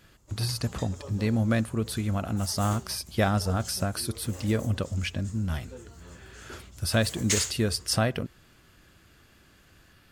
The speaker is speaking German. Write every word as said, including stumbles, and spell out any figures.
Und das ist der Punkt. In dem Moment, wo du zu jemand anders sagst, ja sagst, sagst du zu dir unter Umständen nein. Das heißt, du investierst Zeit und